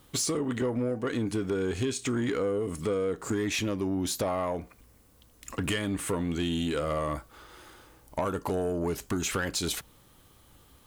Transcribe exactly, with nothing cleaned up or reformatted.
So we go more into the history of the creation of the Wu style, again from the uh, article with Bruce Francis.